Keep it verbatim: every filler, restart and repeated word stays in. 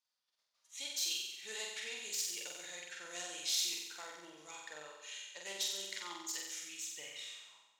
Fichi, who had previously overheard Corelli shoot Cardinal Rocco, eventually comes and frees Biff.